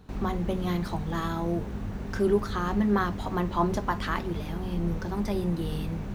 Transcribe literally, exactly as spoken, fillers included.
มันเป็นงานของเราคือลูกค้ามันมามันพร้อมจะปะทะอยู่แล้วไงมึงก็ต้องใจเย็นๆ